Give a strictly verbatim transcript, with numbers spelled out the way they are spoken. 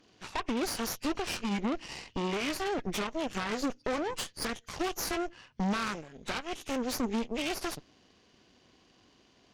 Hobbys hast du geschrieben, Lesen, Joggen, Reisen und seit kurzem Malen. Da würde ich gerne wissen, wie, wie ist das?